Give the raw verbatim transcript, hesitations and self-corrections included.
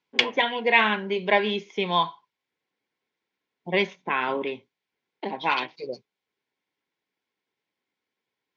Diventiamo grandi, bravissimo. Restauri. Era facile.